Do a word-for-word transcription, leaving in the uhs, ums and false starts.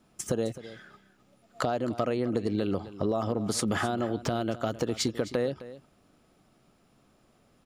കാര്യം പറയേണ്ടതില്ലല്ലോ. അല്ലാഹു റബ്ബ് സുബ്ഹാനഹു വ തആല കാത്തുരക്ഷിക്കട്ടെ.